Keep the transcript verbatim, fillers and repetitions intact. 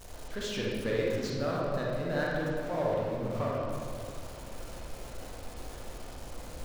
Christian faith is not an inactive quality in the heart.